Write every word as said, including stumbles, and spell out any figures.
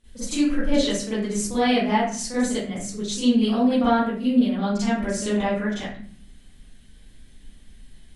was too propitious for the display of that discursiveness which seemed the only bond of union among tempers so divergent.